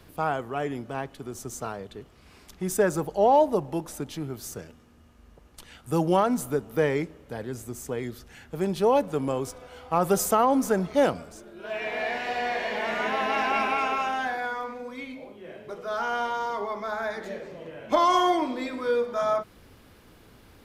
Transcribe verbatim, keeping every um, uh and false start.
five, writing back to the society, he says, of all the books that you have sent, the ones that they, that is the slaves, have enjoyed the most are the psalms and hymns. I am weak, oh, yeah. but thou art mighty. Hold me with thy